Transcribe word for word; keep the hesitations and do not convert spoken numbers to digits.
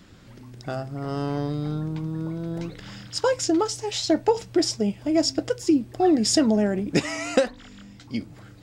Um, spikes and mustaches are both bristly, I guess, but that's the only similarity. You